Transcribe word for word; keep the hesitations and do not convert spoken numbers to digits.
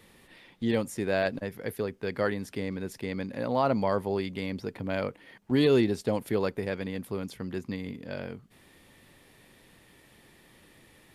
you don't see that. And I, I feel like the Guardians game and this game and, and a lot of Marvel-y games that come out really just don't feel like they have any influence from Disney. Uh,